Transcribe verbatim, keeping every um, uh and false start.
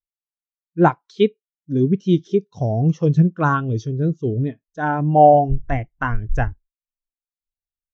หลักคิดหรือวิธีคิดของชนชั้นกลางหรือชนชั้นสูงเนี่ยจะมองแตกต่างจาก